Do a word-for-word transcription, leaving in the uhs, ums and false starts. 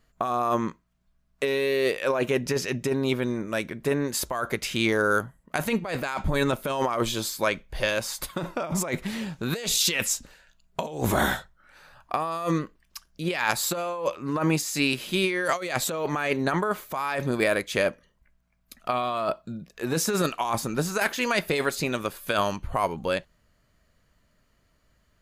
Um, it like it just it didn't even like it didn't spark a tear. I think by that point in the film, I was just like pissed. I was like, this shit's over. Um, yeah. So let me see here. Oh yeah. So my number five movie addict chip. Uh, this is an awesome. This is actually my favorite scene of the film, probably.